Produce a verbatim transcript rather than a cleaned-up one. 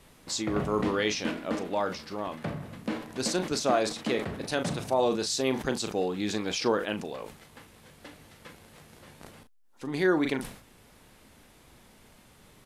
reverberation of the large drum. The synthesized kick attempts to follow the same principle using the short envelope. From here we can